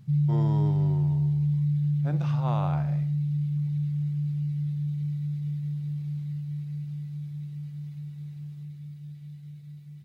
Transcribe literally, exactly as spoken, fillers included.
Ooh, and high.